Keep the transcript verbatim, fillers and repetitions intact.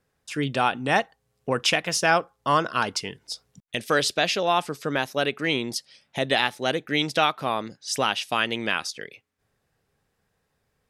three dot net or check us out on iTunes. And for a special offer from Athletic Greens, head to athletic greens dot com slash finding mastery.